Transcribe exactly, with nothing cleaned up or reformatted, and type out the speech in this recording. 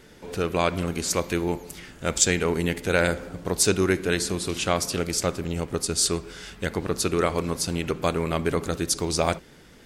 Vládní legislativu přejdou i některé procedury, které jsou součástí legislativního procesu, jako procedura hodnocení dopadů na byrokratickou zátěž.